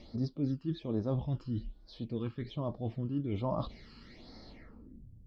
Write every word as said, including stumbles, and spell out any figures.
Dispositif sur les apprentis, suite aux réflexions approfondies de Jean Arthuis.